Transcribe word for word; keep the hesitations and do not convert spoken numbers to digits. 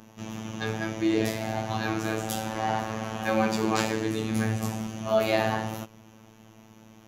M B A, M S S, I want to write everything in my phone. Oh yeah.